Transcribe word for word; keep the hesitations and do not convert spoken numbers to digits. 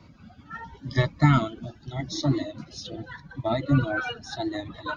The Town of North Salem is served by the North Salem Elementary